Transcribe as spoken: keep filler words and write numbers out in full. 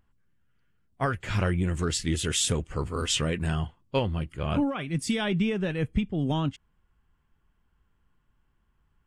Our God, our universities are so perverse right now. Oh, my God. Oh, right. It's the idea that if people launch